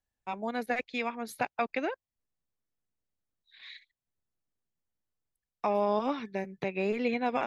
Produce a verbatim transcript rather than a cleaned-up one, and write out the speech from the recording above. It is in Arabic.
منى زكي واحمد السقا وكده. اه، ده انت جاي لي هنا بقى